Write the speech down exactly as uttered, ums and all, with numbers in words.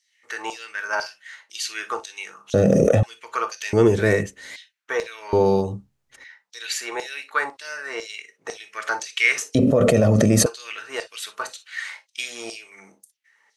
contenido en verdad y subir contenido. O sea, es muy poco lo que tengo en mis redes, pero, pero sí me doy cuenta de, de lo importante que es y porque las utilizo todos los días, por supuesto. Y,